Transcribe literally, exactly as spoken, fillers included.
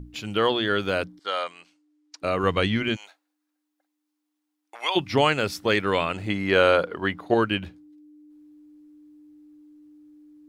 mentioned earlier that um, uh, Rabbi Yudin will join us later on. He uh, recorded